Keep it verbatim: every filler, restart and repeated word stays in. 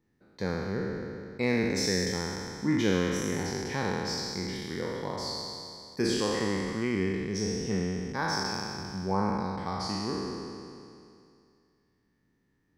Down here, and at the same time, regenerates the acid catalyst H three O plus. This structure we created is a heme acetate one alkoxy group.